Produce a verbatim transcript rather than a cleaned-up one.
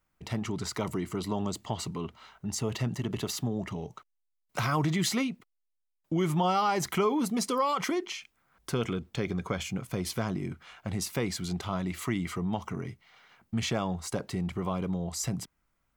potential discovery for as long as possible, and so attempted a bit of small talk. "How did you sleep?" "With my eyes closed, Mister Artridge?" Turtle had taken the question at face value, and his face was entirely free from mockery. Michelle stepped in to provide a more sensible